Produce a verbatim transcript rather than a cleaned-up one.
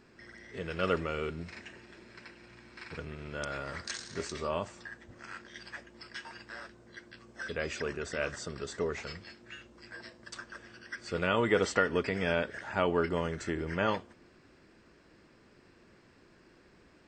in another mode when uh, this is off. It actually just adds some distortion. So now we got to start looking at how we're going to mount